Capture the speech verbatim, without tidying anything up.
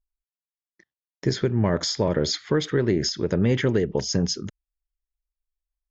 This would mark Slaughter's first release with a major label since The